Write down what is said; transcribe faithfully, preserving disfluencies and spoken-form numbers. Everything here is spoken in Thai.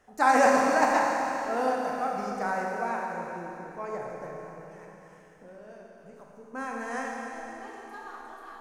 ใจเลยแรกเออแต่ก็ดีใจเพราะว่าคือคุณก็อยากจะแต่งงานเออนี่ขอบคุณมากนะ